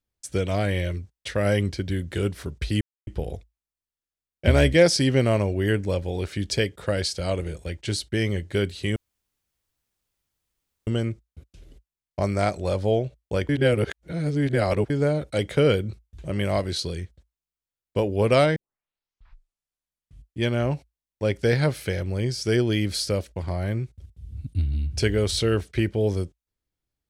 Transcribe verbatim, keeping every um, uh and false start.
than I am trying to do good for people. And I guess even on a weird level, if you take Christ out of it, like just being a good human on that level, like do that, I could. I mean, obviously. But would I? You know? Like, they have families. They leave stuff behind mm-hmm. to go serve people that